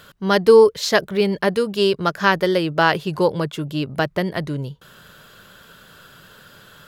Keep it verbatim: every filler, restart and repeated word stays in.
ꯃꯗꯨ ꯁꯛꯔꯤꯟ ꯑꯗꯨꯒꯤ ꯃꯈꯥꯗ ꯂꯩꯕ ꯍꯤꯒꯣꯛ ꯃꯆꯨꯒꯤ ꯕꯇꯟ ꯑꯗꯨꯅꯤ꯫